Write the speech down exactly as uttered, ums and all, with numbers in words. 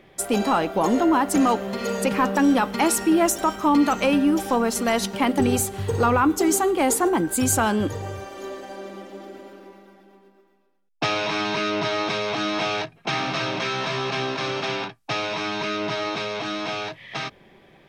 電台廣東話節目，即刻登入 sbs.com.au forward slash Cantonese， 瀏覽最新嘅新聞資訊。